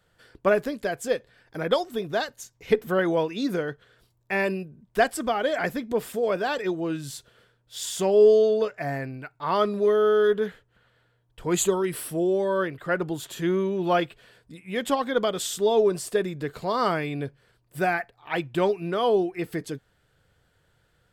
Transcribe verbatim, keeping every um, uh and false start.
But I think that's it. And I don't think that's hit very well either. And that's about it. I think before that, it was Soul and Onward, Toy Story four, Incredibles two. Like, you're talking about a slow and steady decline that I don't know if it's a